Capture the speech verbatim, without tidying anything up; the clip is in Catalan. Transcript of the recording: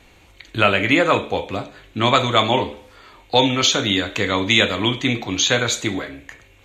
L'alegria del poble no va durar molt. Hom no sabia que gaudia de l'últim concert estiuenc.